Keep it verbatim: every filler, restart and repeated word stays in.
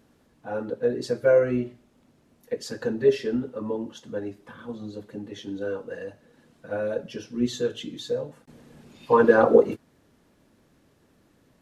And it's a very, it's a condition amongst many thousands of conditions out there. Uh, just research it yourself, find out what you